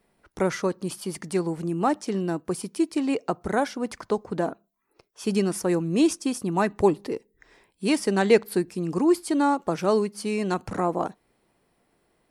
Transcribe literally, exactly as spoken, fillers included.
Прошу отнестись к делу внимательно, посетителей опрашивать кто куда. Сиди на своем месте, снимай польты. Если на лекцию кинь Грустина, пожалуйте направо.